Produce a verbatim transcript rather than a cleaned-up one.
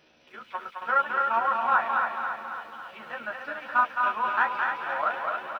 From the Sterling Power Fire. He's in the City Hospital accident ward.